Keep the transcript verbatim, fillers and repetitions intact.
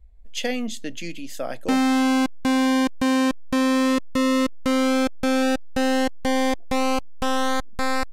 change the duty cycle